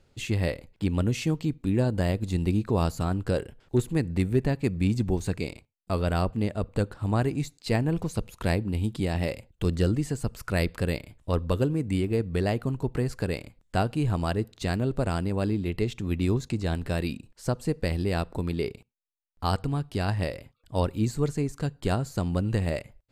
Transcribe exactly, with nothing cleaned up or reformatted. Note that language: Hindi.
उद्देश्य है कि मनुष्यों की पीड़ादायक जिंदगी को आसान कर उसमें दिव्यता के बीज बो सकें। अगर आपने अब तक हमारे इस चैनल को सब्सक्राइब नहीं किया है तो जल्दी से सब्सक्राइब करें और बगल में दिए गए बेल आइकन को प्रेस करें ताकि हमारे चैनल पर आने वाली लेटेस्ट वीडियोस की जानकारी सबसे पहले आपको मिले। आत्मा क्या है और ईश्वर से इसका क्या संबंध है,